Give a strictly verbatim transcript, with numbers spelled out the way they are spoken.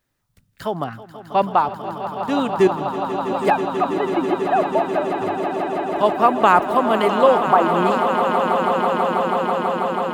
เข้ามาความบาปดื้อดึงอยากพอความบาปเข้ามาในโลกใบนี้